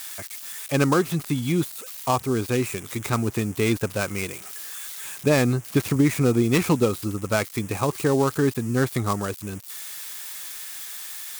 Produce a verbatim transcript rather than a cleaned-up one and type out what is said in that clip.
An emergency use authorization could come within days of that meeting. Then, distribution of the initial doses of the vaccine to healthcare workers and nursing home residents